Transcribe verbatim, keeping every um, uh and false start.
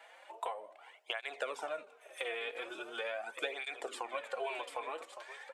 يعني انت مثلا هتلاقي ان انت اتفرجت، اول ما اتفرجت